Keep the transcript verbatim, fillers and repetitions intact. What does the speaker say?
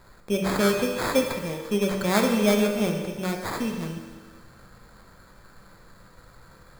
The insurgent yesterday did his guardian diario N did not see him.